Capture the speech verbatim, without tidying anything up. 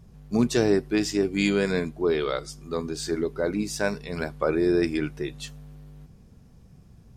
Muchas especies viven en cuevas, donde se localizan en las paredes y el techo.